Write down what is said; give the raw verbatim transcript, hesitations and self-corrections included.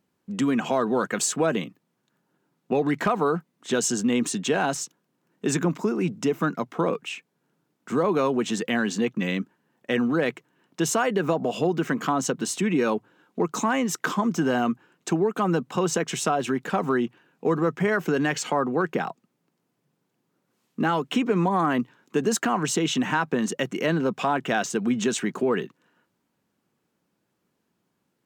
doing hard work, of sweating. Well, recover, just as the name suggests, is a completely different approach. Drogo, which is Aaron's nickname, and Rick decided to develop a whole different concept of studio where clients come to them to work on the post-exercise recovery or to prepare for the next hard workout. Now, keep in mind that this conversation happens at the end of the podcast that we just recorded.